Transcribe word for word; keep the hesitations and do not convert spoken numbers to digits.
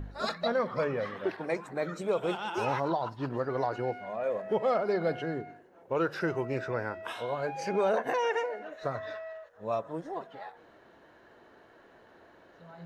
反正可以啊，这个买买个机票飞。我说辣子鸡多这个辣椒，哎呦，我勒个去！老弟吃一口给你十块钱。我刚才吃过了。三十。我不要钱。